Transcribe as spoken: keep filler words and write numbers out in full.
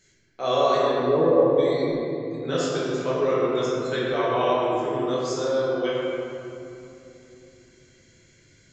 آه، اللي هو في الناس بتتفرّج والناس بتشجّع بعض وفي منافسة و